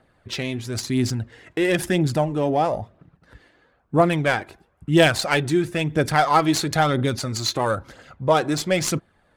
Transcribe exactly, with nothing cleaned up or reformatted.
change this season if things don't go well. Running back. Yes, I do think that Ty- obviously Tyler Goodson's a starter, but this may